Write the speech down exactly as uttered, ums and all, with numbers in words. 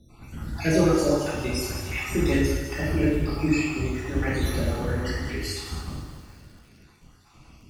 As a result of these significant ethnic inclusion, new registers were introduced.